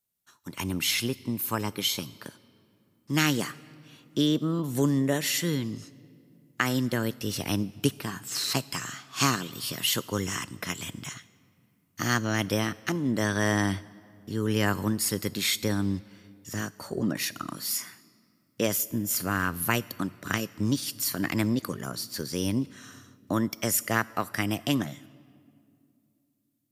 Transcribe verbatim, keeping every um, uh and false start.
und einem Schlitten voller Geschenke. Naja, eben wunderschön. Eindeutig ein dicker, fetter, herrlicher Schokoladenkalender. Aber der andere, Julia runzelte die Stirn, sah komisch aus. Erstens war weit und breit nichts von einem Nikolaus zu sehen und es gab auch keine Engel.